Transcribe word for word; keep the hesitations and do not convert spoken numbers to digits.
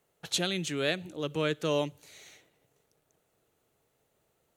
challengeuje, lebo je to